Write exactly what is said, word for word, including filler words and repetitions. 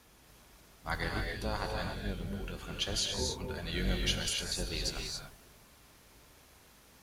Margherita hat einen älteren Bruder Francesco und eine jüngere Schwester Teresa.